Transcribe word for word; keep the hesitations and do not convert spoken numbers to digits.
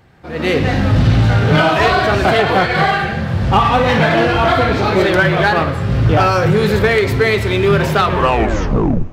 Ready? It's on the table. I'll, I'll end it. I'll finish it. Right, you got it? Yeah. Uh, he was just very experienced and he knew how to stop.